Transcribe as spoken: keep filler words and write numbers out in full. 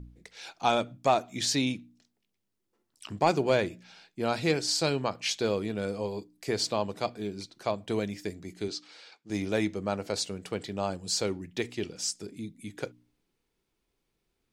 Uh, but you see, and by the way, you know, I hear so much still, you know, oh, Keir Starmer can't, can't do anything because the Labour manifesto in twenty-nine was so ridiculous that you, you could...